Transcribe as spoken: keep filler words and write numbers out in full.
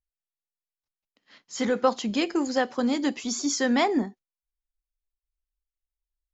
C'est le portugais que vous apprenez depuis six semaines ?